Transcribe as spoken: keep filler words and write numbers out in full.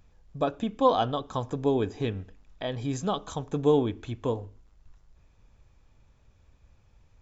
But people are not comfortable with him, and he's not comfortable with people.